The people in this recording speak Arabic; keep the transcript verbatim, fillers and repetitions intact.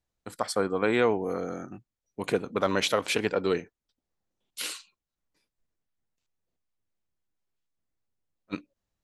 يفتح صيدلية و... وكده بدل ما يشتغل في شركة أدوية.